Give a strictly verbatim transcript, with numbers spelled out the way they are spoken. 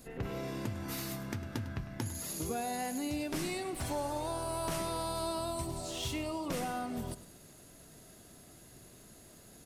When evening falls, she'll run